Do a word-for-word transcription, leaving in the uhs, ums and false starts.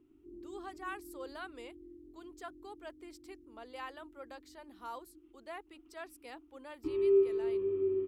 दू हजार सोलह मे कुंचक्को प्रतिष्ठित मलयालम प्रोडक्शन हाउस उदय पिक्चर्सकेँ पुनर्जीवित कयलनि।